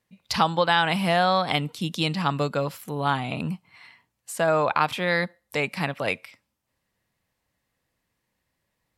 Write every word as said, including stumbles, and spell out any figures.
tumble down a hill and Kiki and Tombo go flying. So after they kind of like